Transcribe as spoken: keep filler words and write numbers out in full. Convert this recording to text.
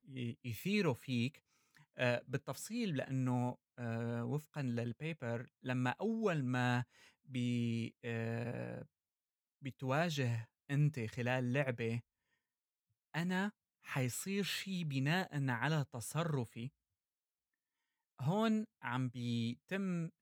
يثيروا فيك بالتفصيل، لأنه وفقا للبيبر لما أول ما بي بتواجه أنت خلال لعبة، أنا حيصير شيء بناء على تصرفي. هون عم بيتم